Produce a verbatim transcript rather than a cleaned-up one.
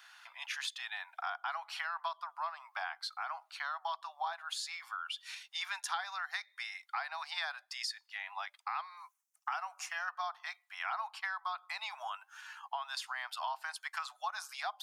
I'm interested in. I, I don't care about the running backs. I don't care about the wide receivers. Even Tyler Higbee, I know he had a decent game. Like, I'm, I don't care about Higbee. I don't care about anyone on this Rams offense because what is the upside?